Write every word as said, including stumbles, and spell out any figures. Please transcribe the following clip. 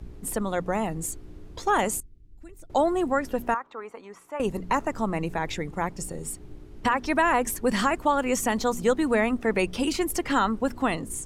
similar brands. Plus, Quince only works with factories that use safe and ethical manufacturing practices. Pack your bags with high-quality essentials you'll be wearing for vacations to come with Quince.